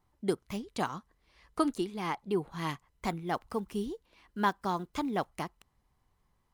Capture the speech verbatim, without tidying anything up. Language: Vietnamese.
được thấy rõ, không chỉ là điều hòa, thanh lọc không khí, mà còn thanh lọc cả